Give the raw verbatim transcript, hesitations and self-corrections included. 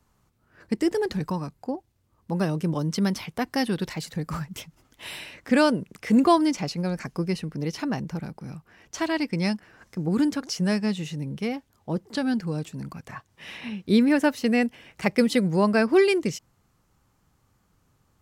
뜯으면 될 것 같고 뭔가 여기 먼지만 잘 닦아줘도 다시 될 것 같은 그런 근거 없는 자신감을 갖고 계신 분들이 참 많더라고요. 차라리 그냥 모른 척 지나가 주시는 게 어쩌면 도와주는 거다. 임효섭 씨는 가끔씩 무언가에 홀린 듯이